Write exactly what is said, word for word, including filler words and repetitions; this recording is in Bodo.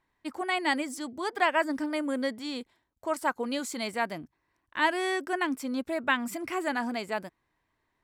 बेखौ नायनानै जोबोद रागा जोंखांनाय मोनो दि खरसाखौ नेवसिनाय जादों आरो गोनांथिनिफ्राय बांसिन खाजोना होनाय जादों।